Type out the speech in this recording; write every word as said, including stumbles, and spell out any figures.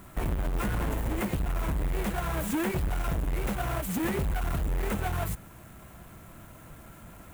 Jesus, Jesus, Jesus, Jesus.